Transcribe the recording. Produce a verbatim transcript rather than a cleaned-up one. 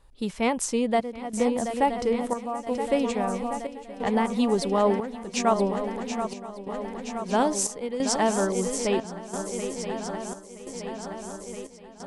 He fancied that it had been effective for Barkilphedro, and that he was well worth the trouble. Thus it is ever with Satan.